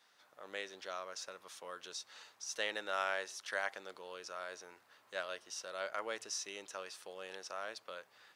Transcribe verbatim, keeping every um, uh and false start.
an amazing job. I said it before, just staying in the eyes, tracking the goalie's eyes, and yeah, like you said, I, I wait to see until he's fully in his eyes, but